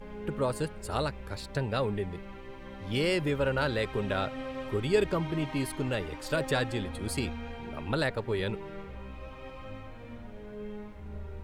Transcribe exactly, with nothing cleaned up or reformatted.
Process చాలా కష్టంగా ఉండింది. ఏ వివరణ లేకుండా కొరియర్ కంపెనీ తీసుకున్న ఎక్స్ట్రా ఛార్జీలు చూసి నమ్మలేకపోయాను.